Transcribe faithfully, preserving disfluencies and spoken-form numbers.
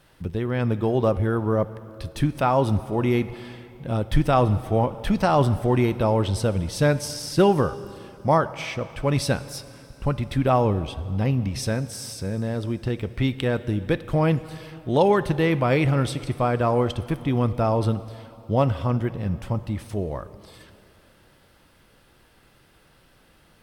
But they ran the gold up here. We're up to two thousand forty-eight dollars, uh, two thousand forty-eight dollars and seventy cents. Silver, March, up twenty cents, twenty-two dollars and ninety cents. And as we take a peek at the Bitcoin, lower today by eight hundred sixty-five dollars to fifty-one thousand one hundred twenty-four dollars.